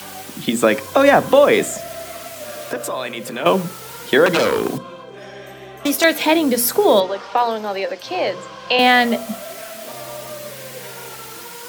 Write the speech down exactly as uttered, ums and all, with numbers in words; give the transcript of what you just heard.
he's like, oh yeah, boys. That's all I need to know. Here I go. He starts heading to school, like following all the other kids. And